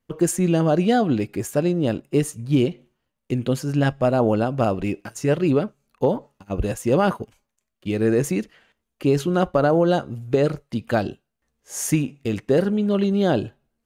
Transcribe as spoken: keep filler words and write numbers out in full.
Porque si la variable que está lineal es y, entonces la parábola va a abrir hacia arriba o abre hacia abajo. Quiere decir que es una parábola vertical. Si el término lineal